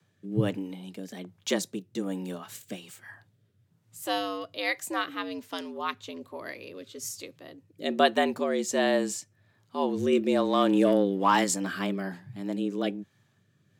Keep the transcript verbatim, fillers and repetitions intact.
Wouldn't. And he goes, I'd just be doing you a favor. So Eric's not having fun watching Corey, which is stupid. And But then Corey says, oh, leave me alone, you old Weisenheimer. And then he, like,